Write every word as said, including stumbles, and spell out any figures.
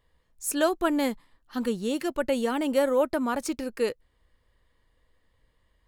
Slow பண்ணு. அங்க ஏகப்பட்ட யானைங்க ரோட்ட மறைச்சிட்டு இருக்கு.